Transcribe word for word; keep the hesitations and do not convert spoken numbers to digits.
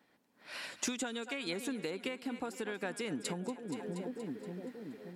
주 전역에 예순네 개 캠퍼스를 가진 전국